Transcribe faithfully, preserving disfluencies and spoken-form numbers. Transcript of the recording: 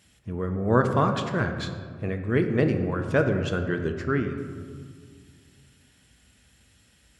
There were more fox tracks, and a great many more feathers under the tree.